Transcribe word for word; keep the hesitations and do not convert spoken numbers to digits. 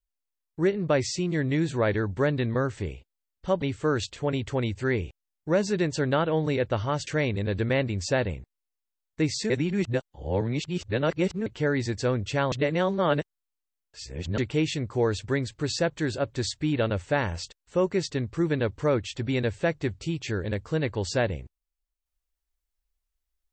Written by senior newswriter Brendan Murphy. Pub May first twenty twenty-three. Residents are not only at the Haas train in a demanding setting. They soon carries its own challenge. Education course brings preceptors up to speed on a fast, focused and proven approach to be an effective teacher in a clinical setting.